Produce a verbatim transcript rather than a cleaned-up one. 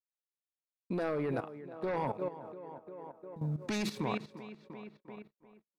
No, you're not. Go home. Be smart.